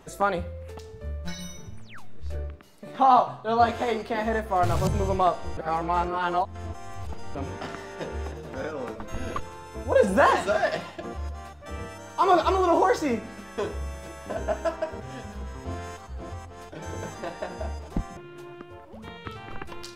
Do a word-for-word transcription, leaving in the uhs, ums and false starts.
It's funny. Oh, they're like, hey, you can't hit it far enough. Let's move them up. Armand Lionel. What is that? What is that? I'm a, I'm a little horsey.